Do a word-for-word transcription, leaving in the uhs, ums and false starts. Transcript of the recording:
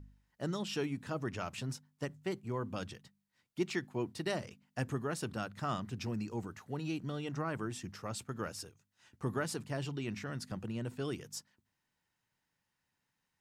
And they'll show you coverage options that fit your budget. Get your quote today at Progressive dot com to join the over twenty-eight million drivers who trust Progressive. Progressive Casualty Insurance Company and Affiliates.